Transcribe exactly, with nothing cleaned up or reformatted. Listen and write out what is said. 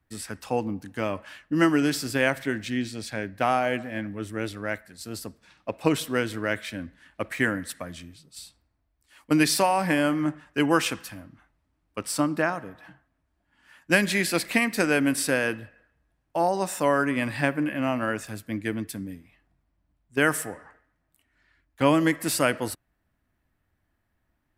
Jesus had told them to go. Remember, this is after Jesus had died and was resurrected. So this is a, a post-resurrection appearance by Jesus. When they saw him, they worshiped him, but some doubted. Then Jesus came to them and said, "All authority in heaven and on earth has been given to me. Therefore, go and make disciples